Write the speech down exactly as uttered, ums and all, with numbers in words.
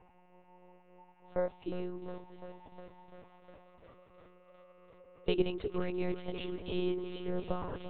Perfume. Beginning to bring your attention into your body.